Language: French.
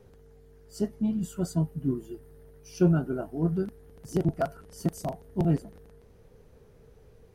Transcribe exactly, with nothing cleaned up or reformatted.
sept mille soixante-douze chemin de la Rôde, zéro quatre, sept cents Oraison